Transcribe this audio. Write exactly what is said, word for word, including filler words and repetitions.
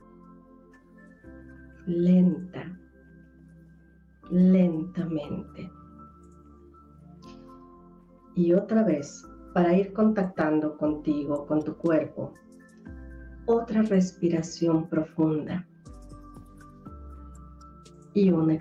lenta, lentamente. Y otra vez, para ir contactando contigo, con tu cuerpo, otra respiración profunda y una